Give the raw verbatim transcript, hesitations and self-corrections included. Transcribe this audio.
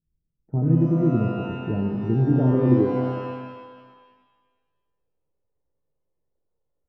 Tahmin edebiliyor bir noktada. Yani beni bir de anlayabiliyor.